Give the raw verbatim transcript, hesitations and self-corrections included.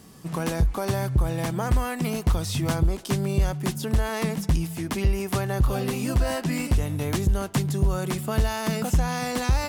Collect, collect, collect my money, cause you are making me happy tonight. If you believe when I call you baby, then there is nothing to worry for life. Cause I like